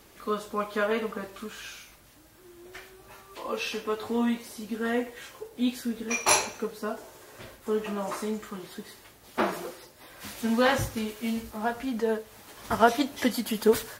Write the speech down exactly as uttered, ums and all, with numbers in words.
qui correspond à carré, donc la touche, oh, je sais pas trop, X, Y, X ou Y, comme ça. Faudrait que je me renseigne pour les trucs. Donc voilà, c'était une rapide, un rapide petit tuto.